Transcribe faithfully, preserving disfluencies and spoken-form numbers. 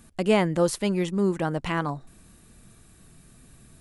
Again, those fingers moved on the panel.